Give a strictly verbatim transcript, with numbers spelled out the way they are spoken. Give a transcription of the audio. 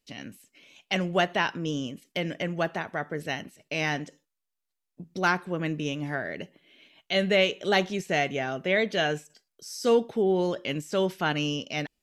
and what that means and, and what that represents, and Black women being heard. And they, like you said, Yael, they're just so cool and so funny. And